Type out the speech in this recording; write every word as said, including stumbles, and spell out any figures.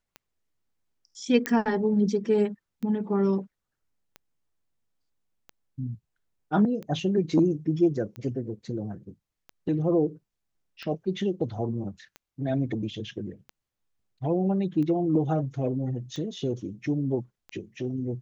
শেখা এবং নিজেকে মনে করো। হুম। আমি আসলে যেই দিকে যা- যেতে চাচ্ছিলাম আর কি, যে ধরো সবকিছুর একটা ধর্ম আছে, মানে আমি তো বিশ্বাস করি। ধর্ম মানে কি, যেমন লোহার ধর্ম হচ্ছে সে কি চুম্বক, চু- চুম্বক